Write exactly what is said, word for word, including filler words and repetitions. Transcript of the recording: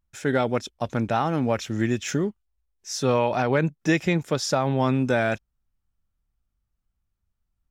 figure out what's up and down and what's really true. So I went digging for someone that